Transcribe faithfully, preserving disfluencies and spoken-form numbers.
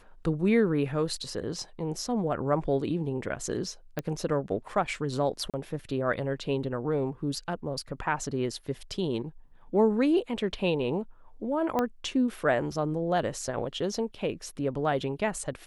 The weary hostesses, in somewhat rumpled evening dresses, a considerable crush results when fifty are entertained in a room whose utmost capacity is fifteen, were re-entertaining one or two friends on the lettuce sandwiches and cakes the obliging guests had